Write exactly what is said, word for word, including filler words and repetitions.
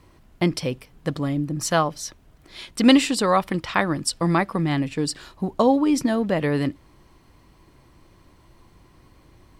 and take the blame themselves. Diminishers are often tyrants or micromanagers who always know better than